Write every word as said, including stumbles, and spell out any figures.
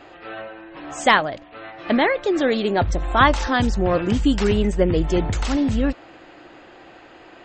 Salad. Americans are eating up to five times more leafy greens than they did twenty years ago.